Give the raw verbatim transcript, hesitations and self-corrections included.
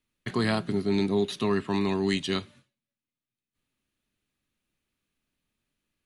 Exactly happens in an old story from Norwegia.